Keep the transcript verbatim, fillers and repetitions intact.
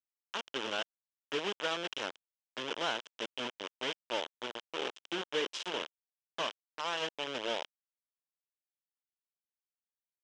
After that, they went round the camp, and at last they came to a great vault where were full of two great swords, hung high up on the wall.